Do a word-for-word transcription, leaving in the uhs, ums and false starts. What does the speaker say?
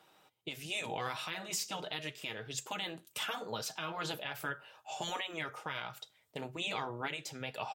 If you are a highly skilled educator who's put in countless hours of effort honing your craft, then we are ready to make a